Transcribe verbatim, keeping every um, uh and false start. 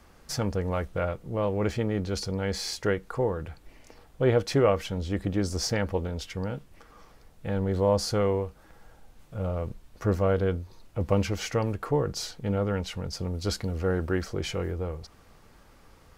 something like that. Well, what if you need just a nice straight chord? Well, you have two options. You could use the sampled instrument, and we've also uh, provided a bunch of strummed chords in other instruments, and I'm just going to very briefly show you those.